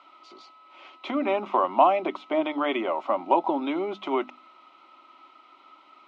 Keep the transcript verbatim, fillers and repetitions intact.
Tune in for a mind-expanding radio from local news to a